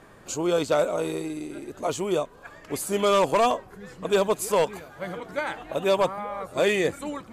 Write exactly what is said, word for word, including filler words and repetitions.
شويه يطلع شويه والسيمانه الاخرى غادي يهبط السوق غادي يهبط كاع غادي يهبط. هي